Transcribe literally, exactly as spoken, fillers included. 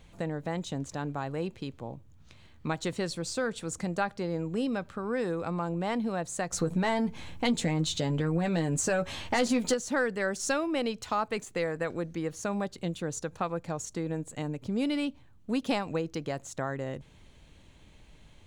interventions done by lay people. Much of his research was conducted in Lima, Peru, among men who have sex with men and transgender women. So, as you've just heard, there are so many topics there that would be of so much interest to public health students and the community. We can't wait to get started.